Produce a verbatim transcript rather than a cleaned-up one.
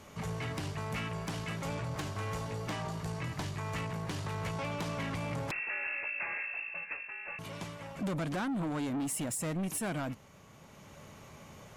Dobar dan, ovo je emisija Sedmica, rad